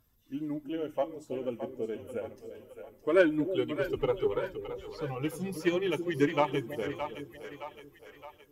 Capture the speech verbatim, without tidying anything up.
Il nucleo è fatto solo dal vettore z. Qual è il nucleo di questo operatore? Sono le funzioni la cui derivata è z.